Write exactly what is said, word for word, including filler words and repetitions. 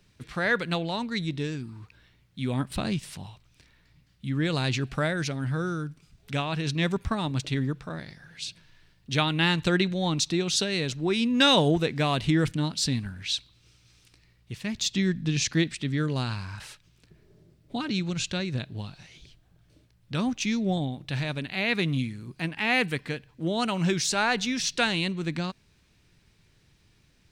prayer, but no longer you do, you aren't faithful. You realize your prayers aren't heard. God has never promised to hear your prayers. John nine thirty-one still says, we know that God heareth not sinners. If that's the description of your life, why do you want to stay that way? Don't you want to have an avenue, an advocate, one on whose side you stand with the God?